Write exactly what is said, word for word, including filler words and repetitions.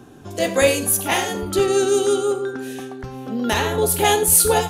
their brains can do. Mammals can sweat